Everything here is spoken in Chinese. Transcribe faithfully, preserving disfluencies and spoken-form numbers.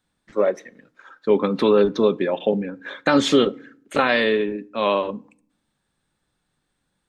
坐在前面，所以我可能坐的坐的比较后面。但是在呃